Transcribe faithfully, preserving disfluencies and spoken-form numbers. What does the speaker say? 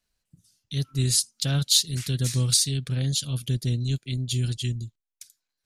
It discharges into the Boursier branch of the Danube in Giverny.